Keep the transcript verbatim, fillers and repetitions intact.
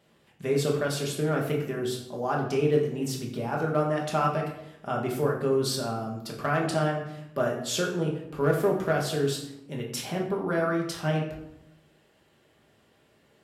Vasopressor sphincter, I think there's a lot of data that needs to be gathered on that topic uh, before it goes um, to prime time, but certainly peripheral pressors in a temporary type